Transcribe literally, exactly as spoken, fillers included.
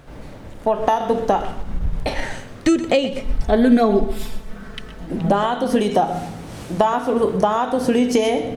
पोटात दुखता. toothache, hello न दात उसळीता. दात दात उसळीचे